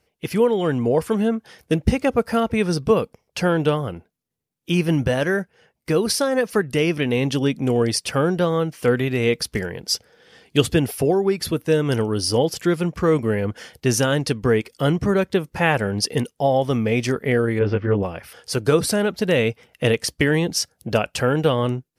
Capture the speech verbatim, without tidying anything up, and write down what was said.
If you want to learn more from him, then pick up a copy of his book, Turned On. Even better, go sign up for David and Angelique Norrie's Turned On thirty-day experience. You'll spend four weeks with them in a results-driven program designed to break unproductive patterns in all the major areas of your life. So go sign up today at experience dot turned on